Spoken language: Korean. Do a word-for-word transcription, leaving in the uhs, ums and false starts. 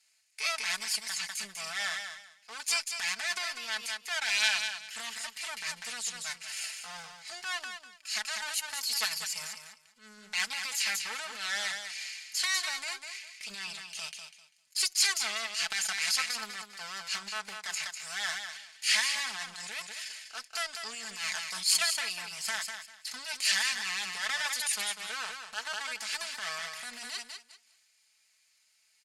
꽤 많으신 것 같은데요. 오직 나만을 위한 특별한 그런 커피를 만들어준다. 어, 한번 가보고 싶어지지 않으세요? 음, 만약에 잘 모르면 처음에는 그냥 이렇게 추천을 받아서 마셔보는 것도 방법일 것 같고요. 다양한 원두를 어떤 우유나 어떤 시럽을 이용해서 정말 다양한 여러 가지 조합으로 먹어보기도 하는 거예요. 그러면은